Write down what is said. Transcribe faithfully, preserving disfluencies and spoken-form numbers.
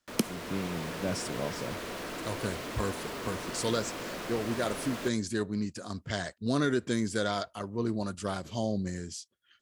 being invested also. Okay, perfect, perfect. So let's, yo, we got a few things there we need to unpack. One of the things that I, I really want to drive home is